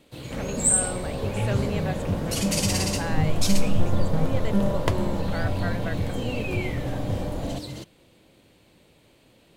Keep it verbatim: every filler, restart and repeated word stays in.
coming home. I think so many of us can really identify because many of the people who are part of our community